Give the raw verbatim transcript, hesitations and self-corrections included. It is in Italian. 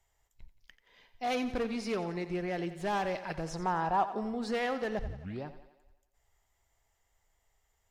È in previsione di realizzare ad Asmara un museo della Puglia.